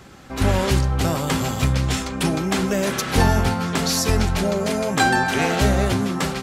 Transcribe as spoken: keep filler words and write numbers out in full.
Polttaa, tunnetko sen kuumuuden?